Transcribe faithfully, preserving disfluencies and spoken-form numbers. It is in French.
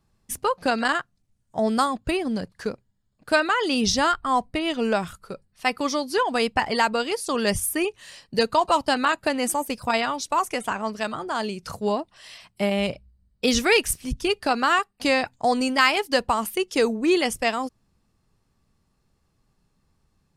C'est pas comment on empire notre cas. Comment les gens empirent leur cas. Fait qu'aujourd'hui, on va élaborer sur le C de comportement, connaissance et croyance. Je pense que ça rentre vraiment dans les trois. Euh, et je veux expliquer comment que on est naïf de penser que oui, l'espérance